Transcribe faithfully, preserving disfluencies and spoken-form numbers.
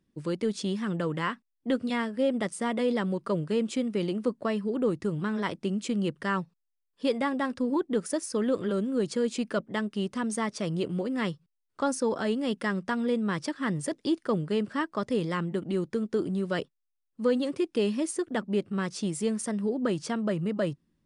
với tiêu chí hàng đầu đã được nhà game đặt ra. Đây là một cổng game chuyên về lĩnh vực quay hũ đổi thưởng mang lại tính chuyên nghiệp cao. Hiện đang đang thu hút được rất số lượng lớn người chơi truy cập đăng ký tham gia trải nghiệm mỗi ngày. Con số ấy ngày càng tăng lên mà chắc hẳn rất ít cổng game khác có thể làm được điều tương tự như vậy. Với những thiết kế hết sức đặc biệt mà chỉ riêng săn hũ bảy trăm bảy mươi bảy